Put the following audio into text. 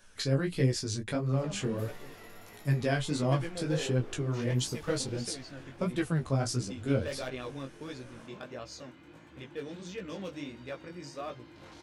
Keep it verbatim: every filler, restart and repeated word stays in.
every case as it comes on shore and dashes off to the ship to arrange the precedence of different classes of goods.